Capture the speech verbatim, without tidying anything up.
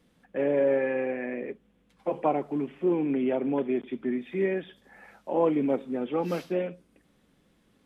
Ε, το παρακολουθούν οι αρμόδιες υπηρεσίες, όλοι μας νοιαζόμαστε.